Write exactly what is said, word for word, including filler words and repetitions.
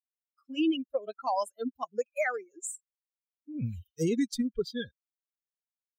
cleaning protocols in public areas. Hmm, eighty-two percent.